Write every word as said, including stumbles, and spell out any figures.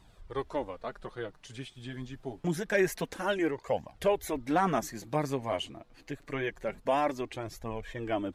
rockowa, tak? Trochę jak trzydzieści dziewięć i pół. Muzyka jest totalnie rockowa. To, co dla nas jest bardzo ważne w tych projektach, bardzo często sięgamy